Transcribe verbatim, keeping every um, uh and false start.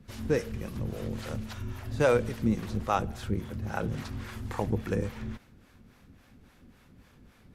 thick in the water. So it means about three battalions, probably